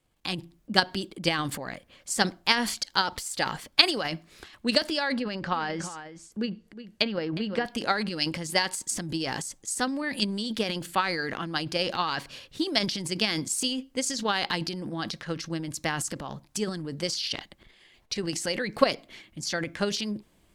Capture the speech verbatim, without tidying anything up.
and got beat down for it. Some effed up stuff. Anyway, we got the arguing cause. We, we anyway, we anyway. got the arguing because that's some B S. Somewhere in me getting fired on my day off, he mentions again, see, this is why I didn't want to coach women's basketball, dealing with this shit. Two weeks later, he quit and started coaching